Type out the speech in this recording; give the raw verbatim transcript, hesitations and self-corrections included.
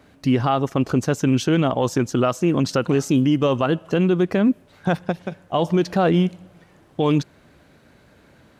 die Haare von Prinzessinnen schöner aussehen zu lassen und stattdessen lieber Waldbrände bekämpft, auch mit K I. Und